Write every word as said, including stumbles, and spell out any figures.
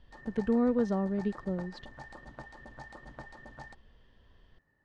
but the door was already closed.